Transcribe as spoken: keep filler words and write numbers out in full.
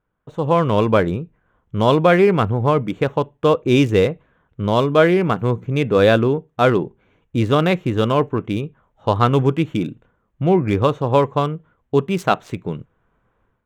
চহৰ নলবাৰী নলবাৰীৰ মানুহৰ বিশেষত্ব এই যে নলবাৰীৰ মানুহখিনি দয়ালু আৰু ইজনে সিজনৰ প্ৰতি সহানুভূতিশীল মোৰ গৃহ চহৰখন অতি চাফ-চিকুণ